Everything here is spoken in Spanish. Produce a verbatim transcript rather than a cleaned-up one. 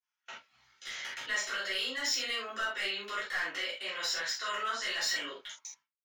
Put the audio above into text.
Las proteínas tienen un papel importante en los trastornos de la salud.